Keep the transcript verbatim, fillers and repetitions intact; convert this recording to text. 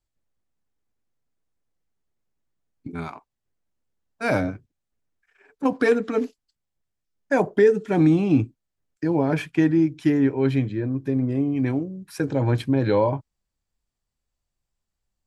Não. É. O Pedro, pra, é, o Pedro, para mim, eu acho que ele, que hoje em dia não tem ninguém, nenhum centroavante melhor.